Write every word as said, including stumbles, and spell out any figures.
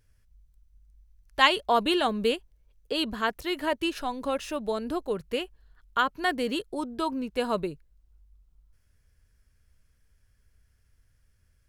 তাই অবিলম্বে এই ভ্রাতৃঘাতী সংঘর্ষ বন্ধ করতে আপনাদেরই উদ্যোগ নিতে হবে